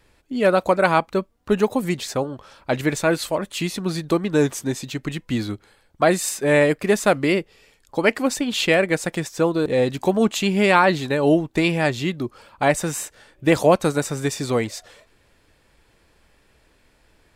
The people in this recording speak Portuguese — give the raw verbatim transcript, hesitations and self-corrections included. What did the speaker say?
E é na quadra rápida pro Djokovic, são adversários fortíssimos e dominantes nesse tipo de piso. Mas é, eu queria saber como é que você enxerga essa questão de, é, de como o Thiem reage, né, ou tem reagido a essas derrotas nessas decisões.